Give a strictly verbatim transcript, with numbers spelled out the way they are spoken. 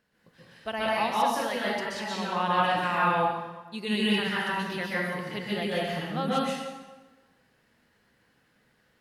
But I also feel like we're touching on a lot of how you know you have to be careful. It could be like kind of emotion.